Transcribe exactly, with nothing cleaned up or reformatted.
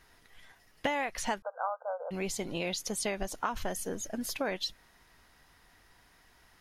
Barracks have been altered in recent years to serve as offices and storage.